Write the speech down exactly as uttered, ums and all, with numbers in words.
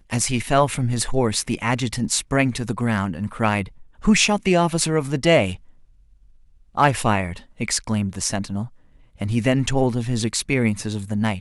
As he fell from his horse, the adjutant sprang to the ground and cried, "Who shot the officer of the day?" "I fired," exclaimed the sentinel, and he then told of his experiences of the night.